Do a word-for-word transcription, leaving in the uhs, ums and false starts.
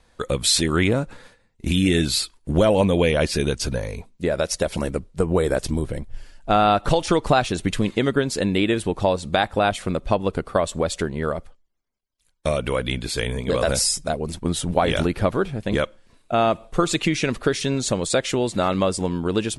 of Syria. He is well on the way. I say that's an A. Yeah, that's definitely the, the way that's moving. Uh, cultural clashes between immigrants and natives will cause backlash from the public across Western Europe. Uh, do I need to say anything yeah, about that's, that? That one's was widely yeah. covered, I think. Yep. Uh, persecution of Christians, homosexuals, non-Muslim religious